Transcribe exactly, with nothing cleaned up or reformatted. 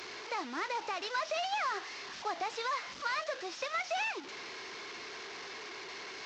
だまだ足りませんよ。私は満足してません。